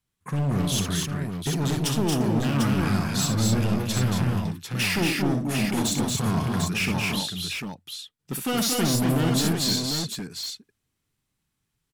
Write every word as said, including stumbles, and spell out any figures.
Cromwell Street. It was a tall, narrow house in the middle of town, a short walk from Boston Park and the shops. The first thing we notice